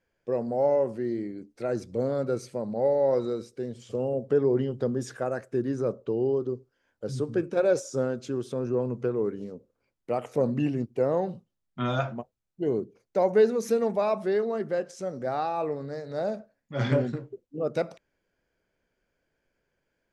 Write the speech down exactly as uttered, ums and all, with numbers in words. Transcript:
promove, traz bandas famosas, tem som. O Pelourinho também se caracteriza todo. É super interessante o São João no Pelourinho. Para a família, então, É. mas, meu, talvez você não vá ver uma Ivete Sangalo, né? né? No- até